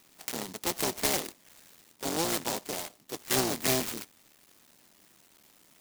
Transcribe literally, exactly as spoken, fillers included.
Um, but that's okay. Don't worry about that. The fear of God